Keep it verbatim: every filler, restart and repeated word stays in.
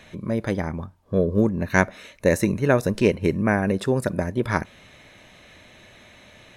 ไม่พยายามโหหุ้นนะครับแต่สิ่งที่เราสังเกตเห็นมาในช่วงสัปดาห์ที่ผ่าน